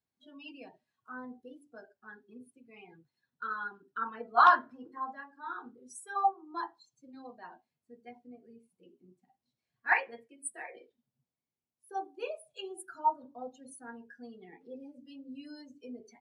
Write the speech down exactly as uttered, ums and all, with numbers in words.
social media, on Facebook, on Instagram, um, on my blog, paypal dot com. There's so much to know about, so definitely stay in touch. All right, let's get started. So this is called an ultrasonic cleaner. It has been used in the